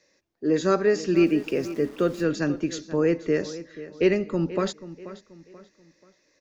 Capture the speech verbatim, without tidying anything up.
Les obres líriques de tots els antics poetes eren compostes